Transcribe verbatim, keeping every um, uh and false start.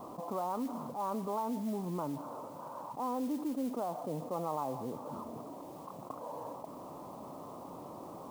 trends and land movements. And it is interesting to analyze it.